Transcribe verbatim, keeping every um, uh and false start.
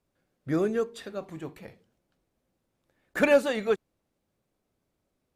면역체가 부족해. 그래서 이거